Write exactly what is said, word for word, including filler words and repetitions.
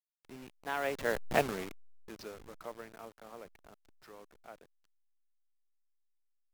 The narrator, Henry, is a recovering alcoholic and drug addict.